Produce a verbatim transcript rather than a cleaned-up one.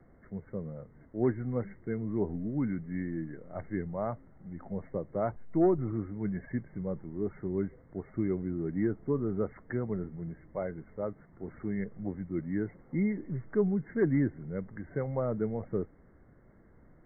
funcionando. Hoje nós temos orgulho de afirmar e constatar que todos os municípios de Mato Grosso hoje possuem ouvidoria, todas as câmaras municipais do estado possuem ouvidorias e ficamos muito felizes, né? Porque isso é uma demonstração